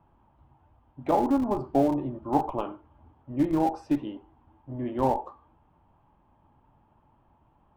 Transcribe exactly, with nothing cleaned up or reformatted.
Golden was born in Brooklyn, New York City, New York.